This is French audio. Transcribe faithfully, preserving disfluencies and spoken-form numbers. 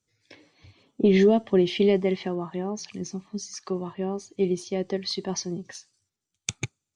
Il joua pour les Philadelphia Warriors, les San Francisco Warriors et les Seattle SuperSonics.